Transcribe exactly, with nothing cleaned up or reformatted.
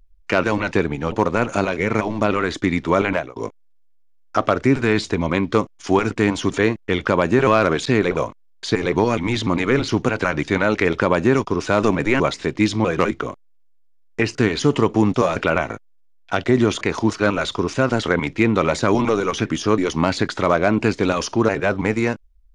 Cada una terminó por dar a la guerra un valor espiritual análogo. A partir de este momento, fuerte en su fe, el caballero árabe se elevó. Se elevó al mismo nivel supratradicional que el caballero cruzado mediante ascetismo heroico. Este es otro punto a aclarar. Aquellos que juzgan las cruzadas remitiéndolas a uno de los episodios más extravagantes de la oscura Edad Media,